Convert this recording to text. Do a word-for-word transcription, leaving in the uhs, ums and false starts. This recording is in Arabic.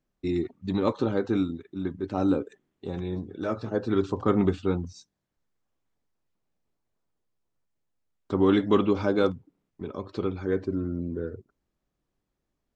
دي, دي من اكتر الحاجات ال- اللي بتعلق، يعني اللي اكتر الحاجات اللي بتفكرني بفريندز. طب اقول لك برضو حاجه من اكتر الحاجات اللي